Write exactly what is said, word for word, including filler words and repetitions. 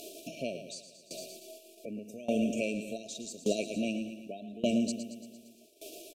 Ahead, from the throne came flashes of lightning, rumblings.